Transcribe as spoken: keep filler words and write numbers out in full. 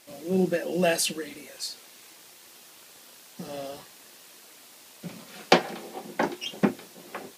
a little bit less radius. Uh,